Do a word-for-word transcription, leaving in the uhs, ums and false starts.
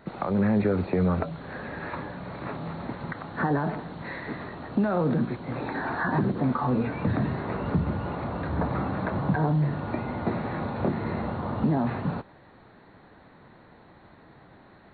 I'm going to hand you over to your mum. Hi, love. No, don't be silly. I'll let them call you. Um, no.